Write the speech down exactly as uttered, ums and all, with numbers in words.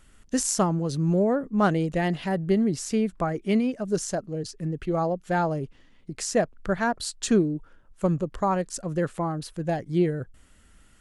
This sum was more money than had been received by any of the settlers in the Puyallup Valley, except perhaps two from the products of their farms for that year.